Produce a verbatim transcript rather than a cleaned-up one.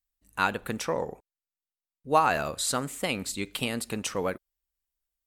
out of control, while some things you can't control at